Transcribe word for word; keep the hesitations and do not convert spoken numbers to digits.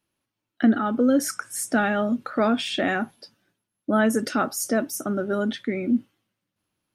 An obelisk-style cross shaft lies atop steps on the village green.